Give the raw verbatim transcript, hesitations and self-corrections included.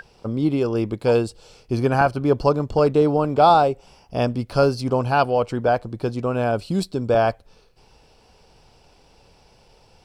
immediately because he's going to have to be a plug-and-play day one guy. And because you don't have Autry back and because you don't have Houston back,